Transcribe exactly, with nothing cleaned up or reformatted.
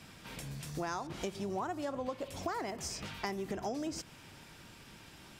Well, if you want to be able to look at planets and you can only